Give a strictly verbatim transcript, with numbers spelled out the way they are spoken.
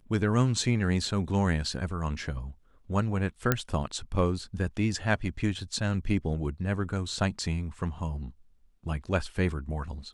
With their own scenery so glorious ever on show, one would at first thought suppose that these happy Puget Sound people would never go sightseeing from home, like less favored mortals.